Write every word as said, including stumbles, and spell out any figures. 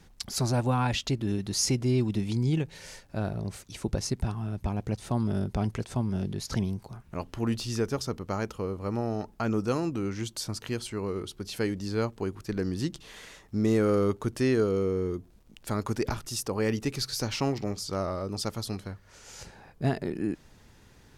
sans avoir acheté de, de C D ou de vinyle, euh, il faut passer par, par, la plateforme, par une plateforme de streaming, quoi. Alors pour l'utilisateur, ça peut paraître vraiment anodin de juste s'inscrire sur Spotify ou Deezer pour écouter de la musique, mais euh, côté, euh, côté artiste, en réalité, qu'est-ce que ça change dans sa, dans sa façon de faire ? ben, euh...